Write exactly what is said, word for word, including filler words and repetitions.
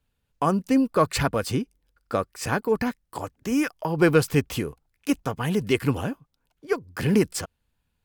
अन्तिम कक्षापछि कक्षा कोठा कति अव्यवस्थित थियो के तपाईँले देख्नुभयो? यो घृणित छ।